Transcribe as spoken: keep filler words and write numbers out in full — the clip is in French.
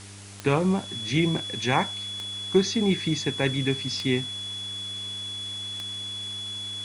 Tom, Jim, Jack, que signifie cet habit d'officier?